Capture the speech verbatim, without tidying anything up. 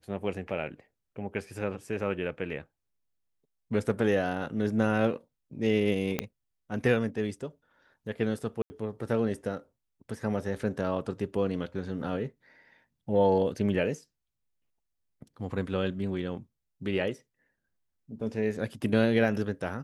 Es una fuerza imparable. ¿Cómo crees que se, se desarrolló la pelea? Pero esta pelea no es nada de anteriormente visto, ya que nuestro po- po- protagonista pues jamás se ha enfrentado a otro tipo de animal que no sea un ave o similares, como por ejemplo el pingüino Ice. Entonces aquí tiene una gran desventaja,